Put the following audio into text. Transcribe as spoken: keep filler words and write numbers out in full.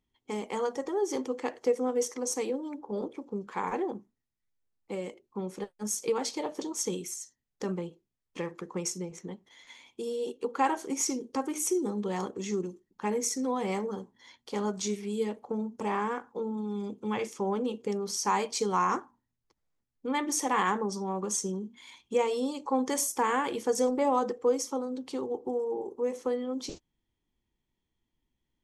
É, ela até deu um exemplo, que teve uma vez que ela saiu num encontro com um cara, é, com um francês, eu acho que era francês também, pra, por coincidência, né? E o cara ensin, tava ensinando ela, juro, o cara ensinou ela que ela devia comprar um, um iPhone pelo site lá, não lembro se era Amazon ou algo assim, e aí contestar e fazer um B O depois falando que o, o, o iPhone não tinha